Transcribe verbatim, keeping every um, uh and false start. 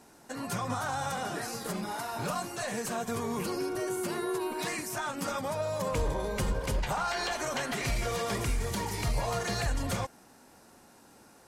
Thomas, donde tu lisando amor, allegro bendigo, por lento.